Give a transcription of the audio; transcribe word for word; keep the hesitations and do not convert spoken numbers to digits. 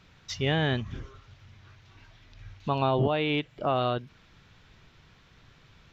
Yan. Mga white, uh,